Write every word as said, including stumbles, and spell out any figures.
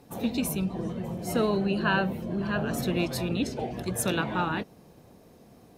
It's pretty simple. So we have we have a storage unit. It's solar powered.